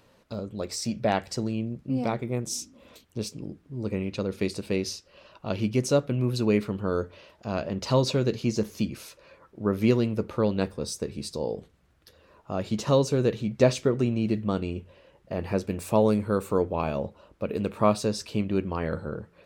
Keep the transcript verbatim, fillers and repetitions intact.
uh, like seat back to lean yeah. back against, just looking at each other face to face. Uh, he gets up and moves away from her uh, and tells her that he's a thief, revealing the pearl necklace that he stole. Uh, he tells her that he desperately needed money and has been following her for a while, but in the process came to admire her,